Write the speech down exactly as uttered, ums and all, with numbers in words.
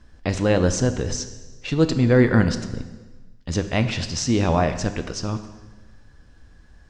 As Layla said this, she looked at me very earnestly, as if anxious to see how I accepted this oath.